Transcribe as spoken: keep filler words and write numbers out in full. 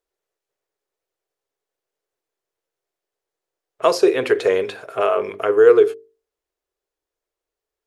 I'll say entertained. Um, I rarely